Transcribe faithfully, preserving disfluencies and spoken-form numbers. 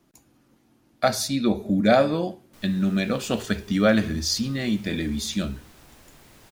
Ha sido jurado en numerosos festivales de cine y televisión.